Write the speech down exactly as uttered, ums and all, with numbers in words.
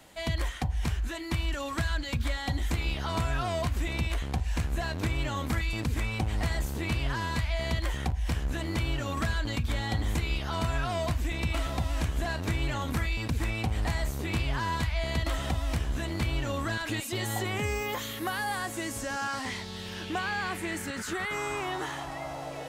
The needle round again. C R O P, that beat on repeat. S P I N, the needle round again. C R O P, that beat on repeat. S P I N, the needle round again. Cause you see, my life is a, my life is a dream.